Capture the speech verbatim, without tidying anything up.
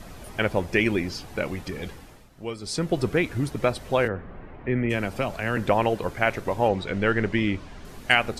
N F L dailies that we did was a simple debate. Who's the best player in the N F L? Aaron Donald or Patrick Mahomes? And they're going to be at the